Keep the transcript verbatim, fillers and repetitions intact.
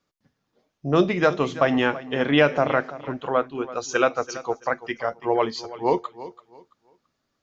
Nondik datoz, baina, herriatarrak kontrolatu eta zelatatzeko praktika globalizatuok?